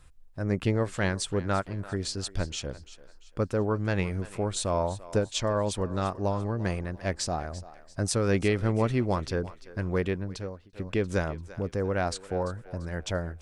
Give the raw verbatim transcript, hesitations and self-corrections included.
and the King of France would not increase his pension. But there were many who foresaw that Charles would not long remain in exile, and so they gave him what he wanted, and waited until he could give them what they would ask for in their turn.